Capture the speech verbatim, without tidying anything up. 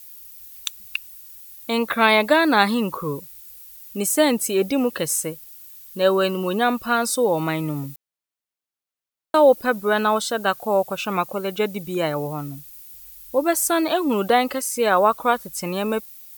Nkran Ghana ahenkuro. Ni senti edimu kese na ewe animonyam pa nso wɔ ɔman no mu. Sa wo pɛbrɛ na wo hyɛda kɔ kɔhwɛ makoledwa dibia ɛwɔ hɔ no. Wo bɛsan ehunu dan kese a wakora tete nneɛma